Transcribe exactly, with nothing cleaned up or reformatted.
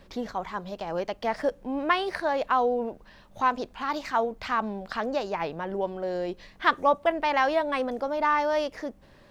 ที่เขาทำให้แกเว้ยแต่แกคือไม่เคยเอาความผิดพลาดที่เขาทำครั้งใหญ่ๆมารวมเลยหักลบกันไปแล้วยังไงมันก็ไม่ได้เว้ยคือ